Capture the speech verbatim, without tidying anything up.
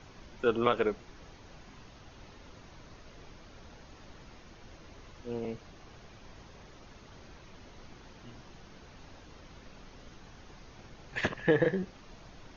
المغرب. مم.